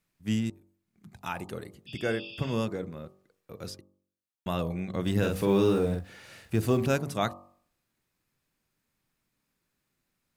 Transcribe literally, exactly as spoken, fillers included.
vi... Ej, det gør det ikke. Det gør det på en måde, gør det meget, også meget unge. Og vi havde fået, øh, vi havde fået en pladekontrakt.